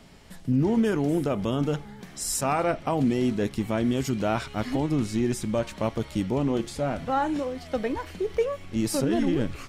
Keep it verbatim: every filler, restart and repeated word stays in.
número um da banda, Sara Almeida, que vai me ajudar a conduzir esse bate-papo aqui. Boa noite, Sara. Boa noite, tô bem na fita, hein? Isso aí.